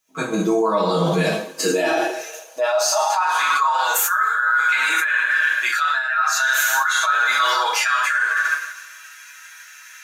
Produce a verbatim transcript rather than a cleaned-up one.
open the door a little bit to that. Now, sometimes we go a little further, and we can even become that outside force by being a little counter